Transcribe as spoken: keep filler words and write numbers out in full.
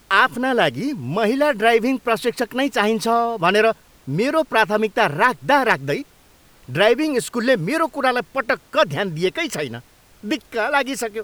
आफ्ना लागि महिला ड्राइभिङ प्रशिक्षक नै चाहिन्छ भनेर मेरो प्राथमिकता राख्दा राख्दै ड्राइभिङ स्कुलले मेरो कुरालाई पटक्क ध्यान दिएकै छैन। दिक्क लागिसक्यो।